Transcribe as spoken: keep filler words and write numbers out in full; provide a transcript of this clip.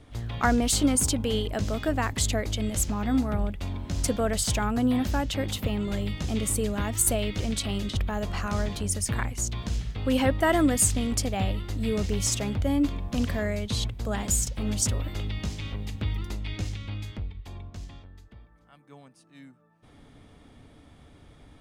Our mission is to be a Book of Acts church in this modern world, to build a strong and unified church family, and to see lives saved and changed by the power of Jesus Christ. We hope that in listening today, you will be strengthened, encouraged, blessed, and restored. I'm going to